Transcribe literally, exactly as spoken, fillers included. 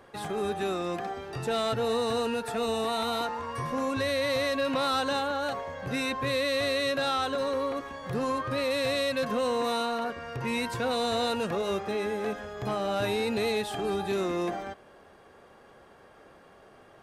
সুযোগ চরণ ছোঁয়া ফুলের মালা দীপের আলো ধূপের ধোঁয়া পিছন হতে আইনে সুযোগ